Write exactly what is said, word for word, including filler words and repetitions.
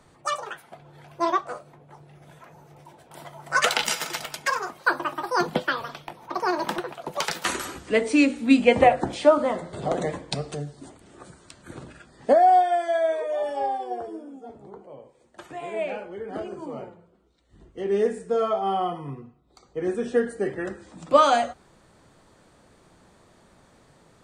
Let's see if we get that. Show them. Okay, okay. Hey! We didn't have, we didn't have this one. It is the, um, it is a shirt sticker. But